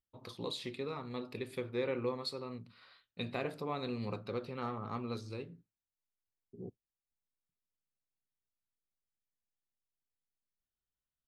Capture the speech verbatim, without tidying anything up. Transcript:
ما بتخلصش كده، عمال تلف في دايرة. اللي هو مثلا انت عارف طبعا المرتبات هنا عاملة ازاي.